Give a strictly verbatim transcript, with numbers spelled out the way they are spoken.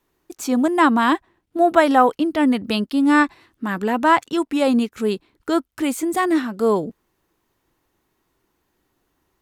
मिथियोमोन नामा मबाइलआव इन्टारनेट बेंकिंआ माब्लाबा इउ.पि.आइ.निख्रुइ गोख्रैसिन जानो हागौ?